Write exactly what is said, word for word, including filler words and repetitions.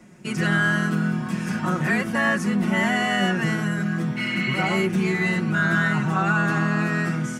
Done on earth as in heaven, right here in my heart.